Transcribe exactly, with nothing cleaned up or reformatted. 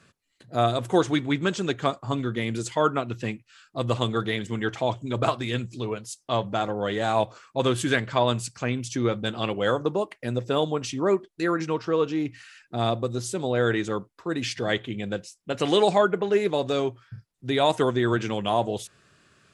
Uh, of course, we've, we've mentioned the Hunger Games. It's hard not to think of the Hunger Games when you're talking about the influence of Battle Royale, although Suzanne Collins claims to have been unaware of the book and the film when she wrote the original trilogy, uh, but the similarities are pretty striking, and that's that's a little hard to believe, although the author of the original novels